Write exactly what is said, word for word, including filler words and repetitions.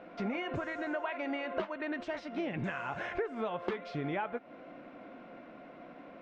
And then put it in the wagon and throw it in the trash again. Nah, this is all fiction. Y'all